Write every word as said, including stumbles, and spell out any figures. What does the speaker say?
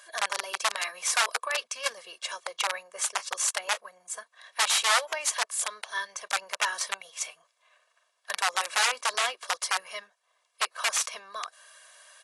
and the Lady Mary saw a great deal of each other during this little stay at Windsor, as she always had some plan to bring about a meeting, and although very delightful to him, it cost him much.